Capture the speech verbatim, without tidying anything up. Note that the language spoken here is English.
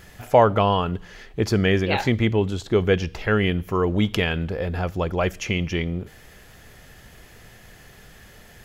far gone. It's amazing. Yeah. I've seen people just go vegetarian for a weekend and have like life-changing